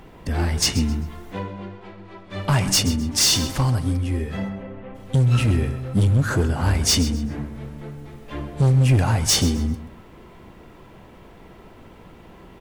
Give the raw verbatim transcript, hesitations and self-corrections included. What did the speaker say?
的爱情，爱情启发了音乐，音乐迎合了爱情，音乐爱情